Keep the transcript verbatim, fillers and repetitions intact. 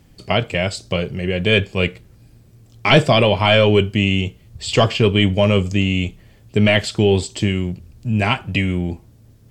podcast, but maybe I did. Like, I thought Ohio would be structurally one of the the M A C schools to not do